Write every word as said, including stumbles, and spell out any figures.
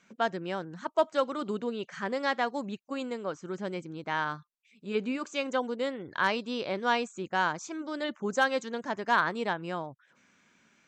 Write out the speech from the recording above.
받으면 합법적으로 노동이 가능하다고 믿고 있는 것으로 전해집니다. 이에 뉴욕시 행정부는 아이디 엔와이씨가 신분을 보장해주는 카드가 아니라며